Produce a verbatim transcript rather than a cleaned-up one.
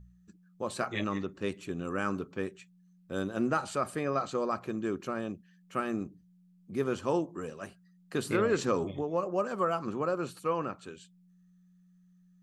what's happening yeah. on the pitch and around the pitch. And and that's, I feel that's all I can do. Try and try and give us hope, really, because there yeah. is hope. Yeah. Well, whatever happens, whatever's thrown at us,